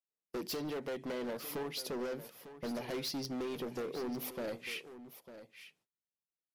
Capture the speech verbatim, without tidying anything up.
The gingerbread men are forced to live in the houses made of their own flesh.